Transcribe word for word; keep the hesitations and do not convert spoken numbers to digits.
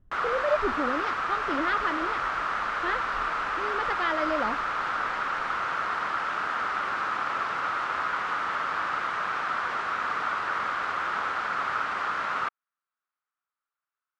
นี่ไม่ได้ถูกถูกเนี่ยห้องสี่ห้าพันนี่เนี่ยฮะนี่มาตรการอะไรเลยเหรอ